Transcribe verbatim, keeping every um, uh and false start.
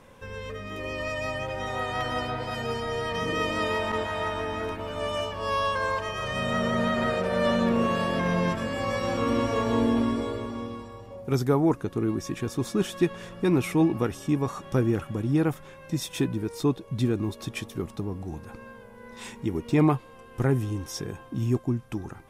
Разговор, который вы сейчас услышите, я нашел в архивах «Поверх барьеров» тысяча девятьсот девяносто четвёртого года. Его тема – провинция, ее культура.